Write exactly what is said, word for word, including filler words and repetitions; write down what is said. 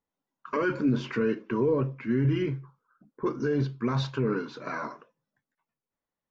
Open the street door, Judy. Put these blusterers out.